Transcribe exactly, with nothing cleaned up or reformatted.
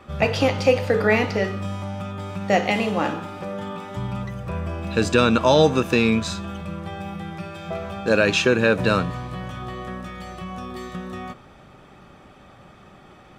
I can't take for granted that anyone has done all the things that I should have done.